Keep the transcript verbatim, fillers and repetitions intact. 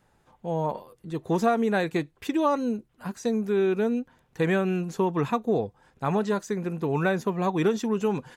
어, 이제 고삼이나 이렇게 필요한 학생들은 대면 수업을 하고 나머지 학생들은 또 온라인 수업을 하고 이런 식으로 좀